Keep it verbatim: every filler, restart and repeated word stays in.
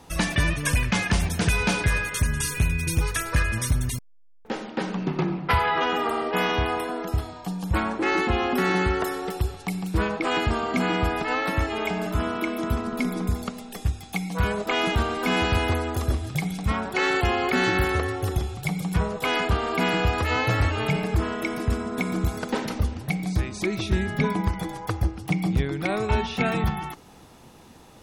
See, see, she do, you know the shame.